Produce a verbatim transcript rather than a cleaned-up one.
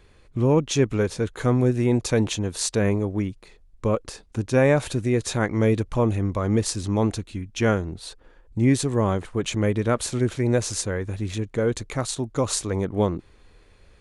Lord Giblet had come with the intention of staying a week, but, the day after the attack made upon him by Missus Montacute Jones, news arrived which made it absolutely necessary that he should go to Castle Gosling at once.